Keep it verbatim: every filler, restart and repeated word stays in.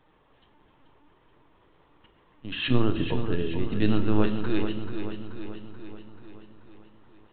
Еще раз повторяю, я тебе называть Кэти.